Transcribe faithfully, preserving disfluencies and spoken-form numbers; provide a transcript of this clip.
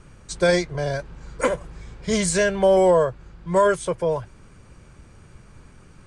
statement. He's in more merciful